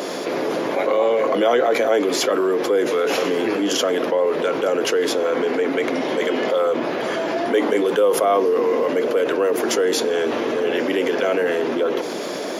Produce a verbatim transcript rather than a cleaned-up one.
Uh, I mean, I, I, can't, I ain't going to describe a real play, but, I mean, we just trying to get the ball down to Trace and make make make, make him um, make, make Liddell foul or, or make a play at the rim for Trace, and, and we didn't get it down there, and we got